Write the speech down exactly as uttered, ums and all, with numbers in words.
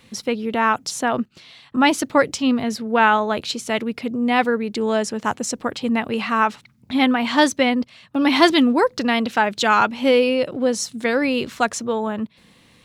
was figured out. So my support team as well, like she said, we could never be doulas without the support team that we have. And my husband, when my husband worked a nine to five job, he was very flexible and